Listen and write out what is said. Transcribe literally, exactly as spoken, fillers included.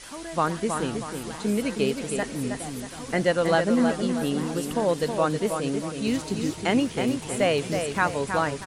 Von Bissing, to mitigate the sentence, and at eleven in the evening was told that von Bissing refused to do anything to save Miss Cavell's life.